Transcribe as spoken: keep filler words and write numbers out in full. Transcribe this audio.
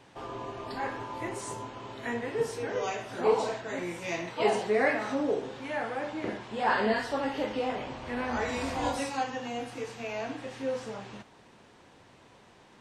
It's, and it is very cold. It's very cold. Yeah, right here. Yeah, and that's what I kept getting. And I'm, Are you holding on to Nancy's hand? It feels like it.